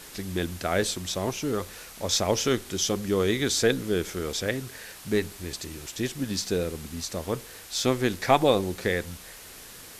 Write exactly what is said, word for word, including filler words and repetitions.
mellem dig som sagsøger og sagsøgte, som jo ikke selv vil føre sagen, men hvis det er Justitsministeriet og ministerhånd, så vil kammeradvokaten